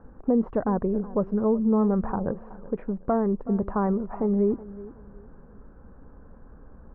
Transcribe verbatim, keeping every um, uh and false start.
Minster Abbey was an old Norman palace which was burned in the time of Henry